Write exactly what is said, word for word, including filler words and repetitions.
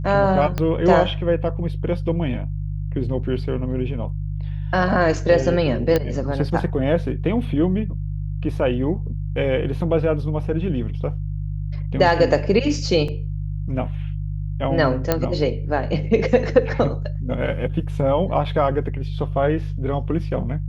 Que no Ah, caso, eu acho tá. que vai estar como Expresso da Manhã, que o Snowpiercer é o nome original. Ah, Expresso da Manhã. É, Beleza, vou não sei se você anotar. conhece, tem um filme que saiu, é, eles são baseados numa série de livros, tá? Tem um Da filme. Agatha Christie? Não, é Não, um. então Não, viajei. Vai. Conta. não, é, é ficção. Acho que a Agatha Christie só faz drama policial, né?